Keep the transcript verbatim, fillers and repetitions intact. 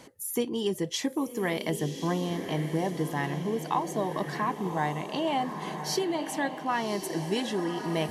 Sydney is a triple threat as a brand and web designer who is also a copywriter, and she makes her clients visually magnificent.